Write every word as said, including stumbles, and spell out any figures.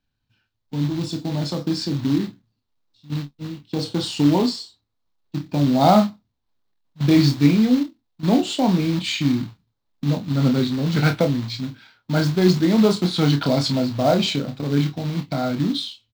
quando você começa a perceber que, que as pessoas que estão lá desdenham não somente, não, na verdade não diretamente, né, mas desdenham das pessoas de classe mais baixa através de comentários